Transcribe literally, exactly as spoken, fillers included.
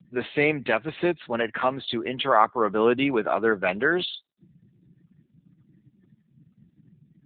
the same deficits when it comes to interoperability with other vendors?